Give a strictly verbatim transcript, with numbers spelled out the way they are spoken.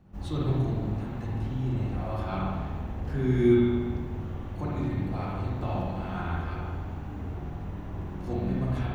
ส่วนของผมทำเต็มที่แล้วครับคือคนอื่นกว่าที่ตอบมาครับผมไม่บังคับ